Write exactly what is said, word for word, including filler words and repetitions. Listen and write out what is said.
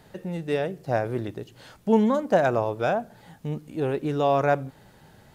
deyək, təvil edir. Bundan da əlavə, ilə Rəbb